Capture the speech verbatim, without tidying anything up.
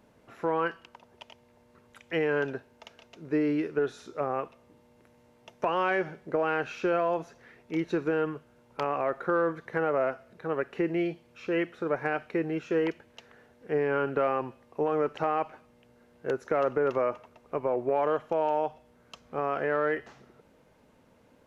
front, and the there's uh, five glass shelves. Each of them uh, are curved, kind of a kind of a kidney shape, sort of a half kidney shape, and um, along the top, it's got a bit of a of a waterfall uh, area